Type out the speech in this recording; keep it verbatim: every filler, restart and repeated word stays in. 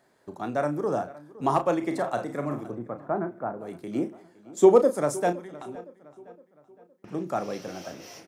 दुकानदारांविरोधात महापालिकेच्या अतिक्रमण विरोधी पथकानं कारवाई केली, सोबतच रस्त्यांवरील कारवाई करण्यात आली।